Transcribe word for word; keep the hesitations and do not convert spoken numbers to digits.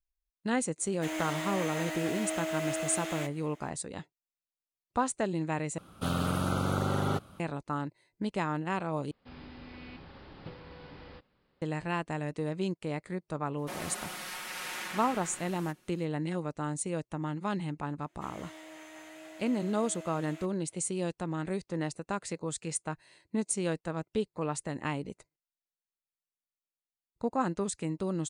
Naiset sijoittaa haulla löytyy Instagramista satoja julkaisuja. Pastellin värissä kerrotaan, mikä on R O I. Sille räätälöityjä vinkkejä kryptovaluutoista. Vauras elämä -tilillä neuvotaan sijoittamaan vanhempainvapaalla. Ennen nousukauden tunnisti sijoittamaan ryhtyneestä taksikuskista, nyt sijoittavat pikkulasten äidit. Kukaan tuskin tunnustaa